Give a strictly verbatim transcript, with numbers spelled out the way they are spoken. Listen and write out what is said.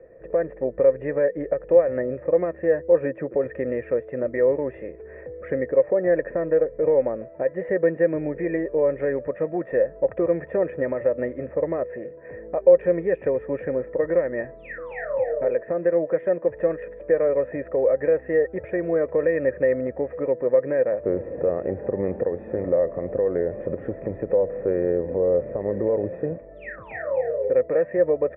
Państwu prawdziwa i aktualna informacja o życiu polskiej mniejszości na Białorusi. Przy mikrofonie Aleksander Roman, a dzisiaj będziemy mówili o Andrzeju Poczobucie, o którym wciąż nie ma żadnej informacji, a o czym jeszcze usłyszymy w programie. Aleksander Łukaszenko wciąż wspiera rosyjską agresję i przyjmuje kolejnych najemników grupy Wagnera. To jest instrument Rosji dla kontroli przede wszystkim sytuacji w samej Białorusi. Represje wobec